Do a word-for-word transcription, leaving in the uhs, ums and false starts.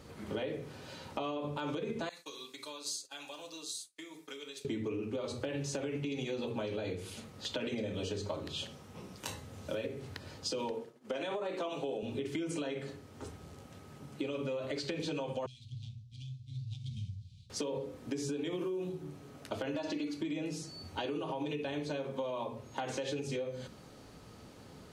right? Uh, I'm very thankful because I'm one of those few privileged people to have spent seventeen years of my life studying in Aloysius College, right? So whenever I come home, it feels like, you know, the extension of what used to happen. So this is a new room, a fantastic experience. I don't know how many times I've uh, had sessions here.